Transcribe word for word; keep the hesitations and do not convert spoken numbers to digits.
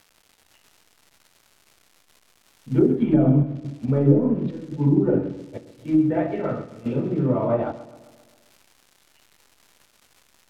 Dukiya mai launin kururar a cikin da'irar launin rawaya.